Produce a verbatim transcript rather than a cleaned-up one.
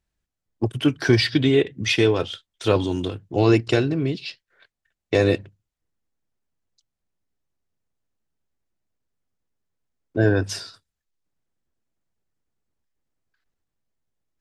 Atatürk Köşkü diye bir şey var Trabzon'da. Ona denk geldin mi hiç? Yani evet.